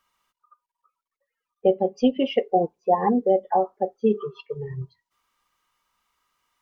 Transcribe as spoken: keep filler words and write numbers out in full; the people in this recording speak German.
Der Pazifische Ozean wird auch Pazifisch genannt.